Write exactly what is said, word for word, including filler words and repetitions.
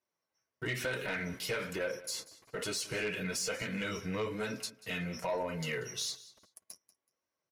Rifet and Kevget participated in the second new movement in following years.